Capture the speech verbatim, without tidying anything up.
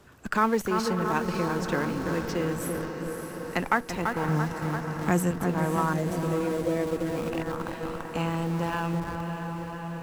A conversation about the hero's journey, which is an archetypal presence in our lives, whether you're aware of it or not. And um,